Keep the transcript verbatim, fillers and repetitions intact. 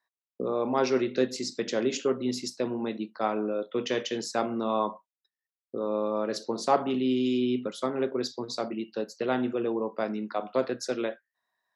majorității specialiștilor din sistemul medical, tot ceea ce înseamnă responsabilii, persoanele cu responsabilități de la nivel european, din cam toate țările,